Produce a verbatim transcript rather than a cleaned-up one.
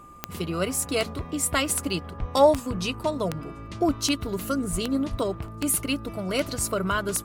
inferior esquerdo está escrito Ovo de Colombo. O título fanzine no topo, escrito com letras formadas